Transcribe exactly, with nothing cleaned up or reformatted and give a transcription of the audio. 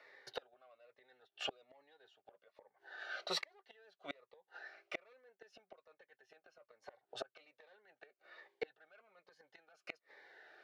Esto de alguna manera tiene su demonio de su propia forma. Entonces, ¿qué es lo que yo he descubierto? Que realmente es importante que te sientes a pensar. O sea, que literalmente el primer momento es entiendas que es